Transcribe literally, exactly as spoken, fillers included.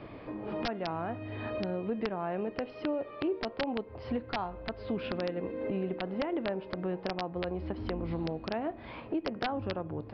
поля, выбираем это все и потом вот слегка подсушиваем или подвяливаем, чтобы трава была не совсем уже мокрая, и тогда уже работаем.